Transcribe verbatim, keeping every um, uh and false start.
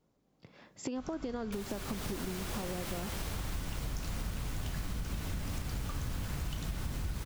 Singapore did not lose out completely, however.